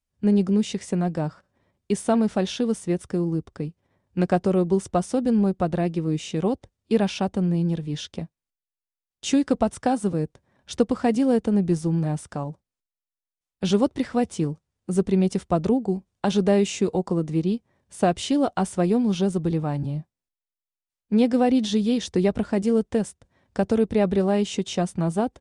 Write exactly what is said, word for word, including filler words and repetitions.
на негнущихся ногах и с самой фальшиво-светской улыбкой, на которую был способен мой подрагивающий рот и расшатанные нервишки. Чуйка подсказывает, что походило это на безумный оскал. Живот прихватил, заприметив подругу, ожидающую около двери, сообщила о своем лжезаболевании. Не говорить же ей, что я проходила тест, который приобрела еще час назад,